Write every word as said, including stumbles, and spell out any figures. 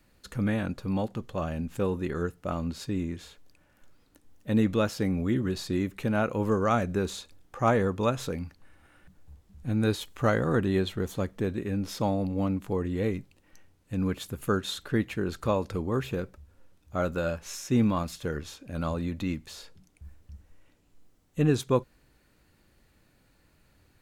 command to multiply and fill the earthbound seas. Any blessing we receive cannot override this prior blessing. And this priority is reflected in Psalm one forty-eight, in which the first creatures called to worship are the sea monsters and all you deeps. In his book,